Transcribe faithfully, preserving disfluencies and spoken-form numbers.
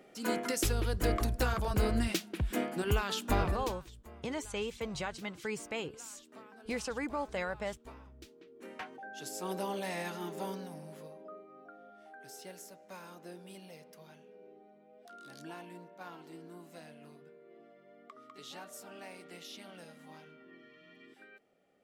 L'idée serait de tout abandonner. Ne lâche pas. Both in a safe and judgment-free space. Your Cerebral therapist. Je sens dans l'air un vent nouveau. Le ciel se part de mille étoiles. Même la lune parle d'une nouvelle aube. Déjà le soleil déchire le voile.